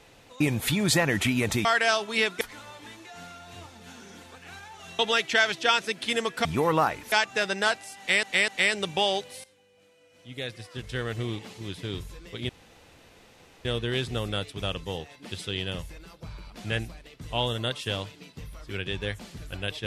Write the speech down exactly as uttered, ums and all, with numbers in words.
Infuse energy into Cardell. We have got Blake, Travis Johnson, Keenan McCarthy. Your life. Got uh, the nuts and, and and the bolts. You guys just determine who, who is who. But you know, there is no nuts without a bolt, just so you know. And then, all in a nutshell. See what I did there? A nutshell.